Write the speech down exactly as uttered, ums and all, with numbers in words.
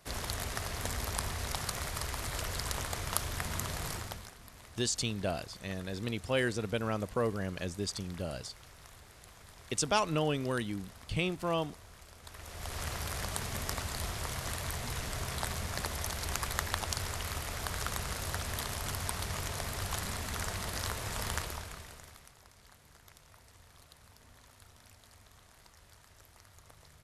This team does, and as many players that have been around the program as this team does. It's about knowing where you came from,